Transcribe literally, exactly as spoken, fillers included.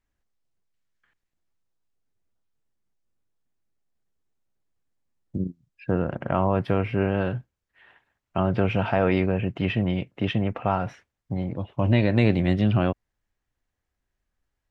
嗯，是的，然后就是，然后就是还有一个是迪士尼迪士尼 Plus，你我那个那个里面经常有。